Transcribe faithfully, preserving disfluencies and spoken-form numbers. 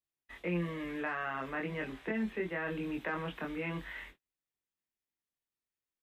En la Mariña Lucense ya limitamos también